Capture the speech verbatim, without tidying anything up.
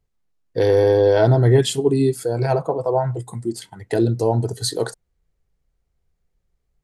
آه، انا مجال شغلي في لها علاقه طبعا بالكمبيوتر، هنتكلم طبعا بتفاصيل اكتر.